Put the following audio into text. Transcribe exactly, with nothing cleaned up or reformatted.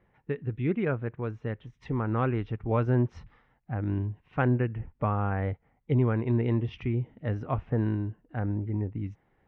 the, the beauty of it was that, to my knowledge, it wasn't um, funded by anyone in the industry, as often um, you know these